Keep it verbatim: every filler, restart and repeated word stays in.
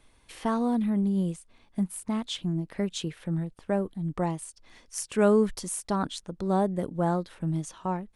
fell on her knees, and snatching the kerchief from her throat and breast, strove to staunch the blood that welled from his heart.